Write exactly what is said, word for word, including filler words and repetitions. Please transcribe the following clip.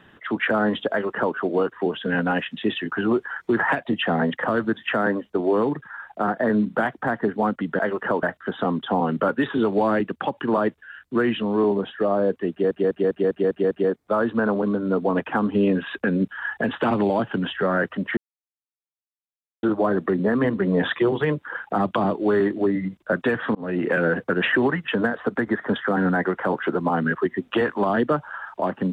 change to agricultural workforce in our nation's history, because we, we've had to change. COVID's changed the world, uh, and backpackers won't be agriculture back for some time. But this is a way to populate regional rural Australia, to get get get get get get get those men and women that want to come here and and, and start a life in Australia. Contribute a way to bring them in, bring their skills in, uh, but we we are definitely at a, at a shortage, and that's the biggest constraint on agriculture at the moment. If we could get labour, I can